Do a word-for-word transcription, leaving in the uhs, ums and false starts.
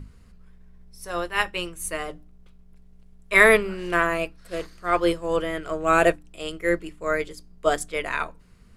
So with that being said, Aaron and I could probably hold in a lot of anger before I just busted out.